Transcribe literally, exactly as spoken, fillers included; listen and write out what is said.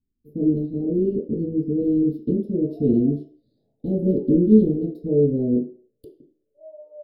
from the Holly LaGrange interchange of the Indiana Toll Road.